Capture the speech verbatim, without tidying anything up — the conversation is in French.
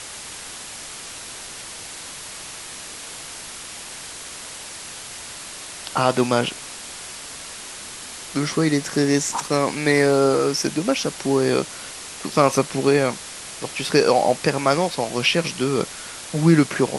Ah, dommage. Le choix, il est très restreint. Mais euh, c'est dommage, ça pourrait... euh, Enfin, ça pourrait... euh, genre, tu serais en, en permanence en recherche de... euh, où est le plus